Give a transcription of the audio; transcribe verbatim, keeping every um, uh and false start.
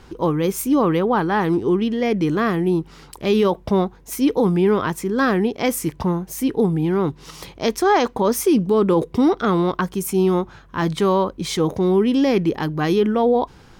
ọ̀rẹ́ sí ọ̀rẹ́ wà láàrin orílẹ̀-èdè, láàrin ẹyọ kan sí òmíràn àti láàrin ẹ̀sìn kan sí òmíràn. Ètò ẹ̀kọ́ sì gbọ́dọ̀ kún àwọn akitiyan àjọ ìṣọ̀kan orílẹ̀-èdè àgbáyé lọ́wọ́.